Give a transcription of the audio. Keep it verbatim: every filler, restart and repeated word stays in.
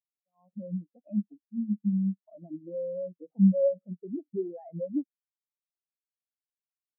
Cho thêm thì chắc em cũng, ừm, gọi là, mê, kiểu, không mê, không tính mặc dù là em đến